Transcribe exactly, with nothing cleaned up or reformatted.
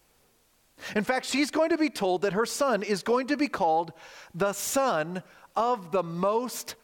In fact, she's going to be told that her son is going to be called the Son of the Most